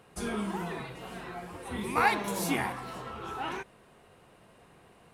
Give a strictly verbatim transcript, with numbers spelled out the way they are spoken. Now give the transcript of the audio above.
Mic check!